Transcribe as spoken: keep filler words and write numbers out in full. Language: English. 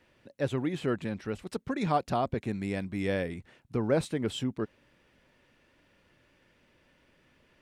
As a research interest, what's a pretty hot topic in the N B A, the resting of super